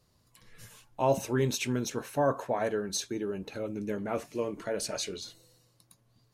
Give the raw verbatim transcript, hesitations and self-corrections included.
All three instruments were far quieter and sweeter in tone than their mouth-blown predecessors.